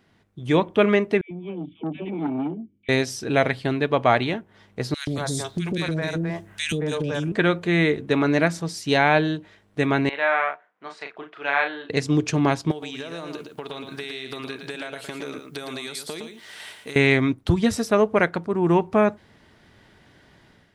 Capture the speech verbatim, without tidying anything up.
Yo actualmente vivo en el sur de Alemania, es la región de Bavaria. Es una Ujú. región súper verde, pero Berlín creo que de manera social, de manera, no sé, cultural, es mucho más movida de donde, por donde, de, donde, de la región de, de donde yo estoy. Em, ¿tú ya has estado por acá por Europa?